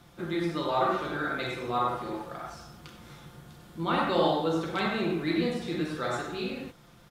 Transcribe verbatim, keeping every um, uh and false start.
Produces a lot of sugar and makes a lot of fuel for us. My goal was to find the ingredients to this recipe